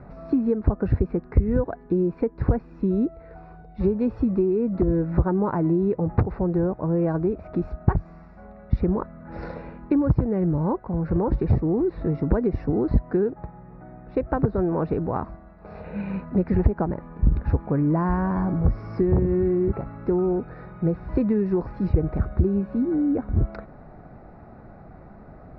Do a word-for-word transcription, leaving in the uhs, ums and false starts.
Sixième fois que je fais cette cure et cette fois-ci, j'ai décidé de vraiment aller en profondeur, regarder ce qui se passe chez moi. Émotionnellement, quand je mange des choses, je bois des choses que j'ai pas besoin de manger et boire, mais que je le fais quand même. Chocolat, mousseux, gâteau, mais ces deux jours-ci, je vais me faire plaisir.